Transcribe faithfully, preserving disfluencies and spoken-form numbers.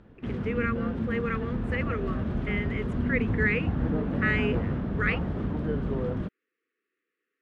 I can do what I want, play what I want, say what I want, and it's pretty great. I write